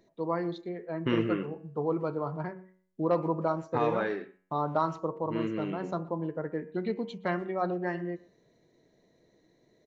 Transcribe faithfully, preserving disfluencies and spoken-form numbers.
तो भाई उसके एंट्री पे ढोल बजवाना है, पूरा ग्रुप डांस हाँ करेगा। भाई। हाँ, डांस परफॉर्मेंस करना है हम्म सबको मिल करके, क्योंकि कुछ फैमिली वाले भी आएंगे।